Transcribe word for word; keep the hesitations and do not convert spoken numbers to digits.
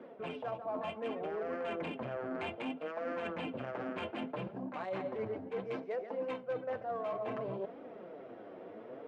deixa falar meu olho. I think it's getting the better of me.